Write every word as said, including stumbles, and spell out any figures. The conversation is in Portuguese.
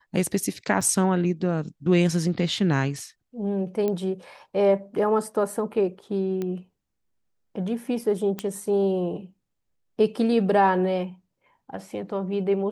a especificação ali das doenças intestinais. Hum, entendi. É, é uma situação que, que é difícil a gente, assim, equilibrar, né? Assim, a tua vida emocional